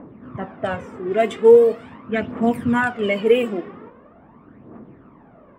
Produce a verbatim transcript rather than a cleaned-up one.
तपता सूरज हो या खौफनाक लहरें हो,